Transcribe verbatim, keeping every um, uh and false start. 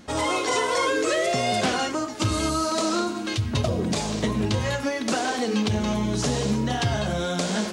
I'm a fool, and everybody knows it now.